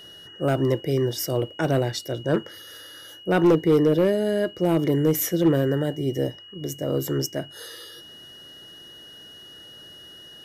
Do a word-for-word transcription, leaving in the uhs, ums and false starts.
labne peynir solib aralashtirdim. Labne peyniri plavlenniy sirmi nima deydi bizda o'zimizda.